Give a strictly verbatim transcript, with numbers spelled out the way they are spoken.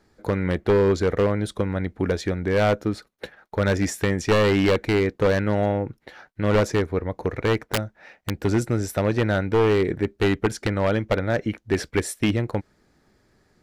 con métodos erróneos, con manipulación de datos, con asistencia de I A que todavía no, no lo hace de forma correcta. Entonces nos estamos llenando de, de papers que no valen para nada y desprestigian